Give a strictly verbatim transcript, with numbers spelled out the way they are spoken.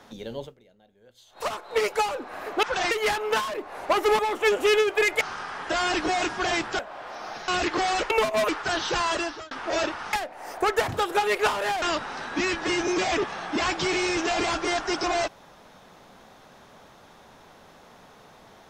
Nå så blir jeg nervøs. Takk, Mikael! Nå ble det igjen der! Og så må man synes sin uttrykket! Der går fløyte! Der går fløyte, kjære for! For dette skal vi klare! Ja, vi vinner! Jeg griner, jeg vet ikke hva!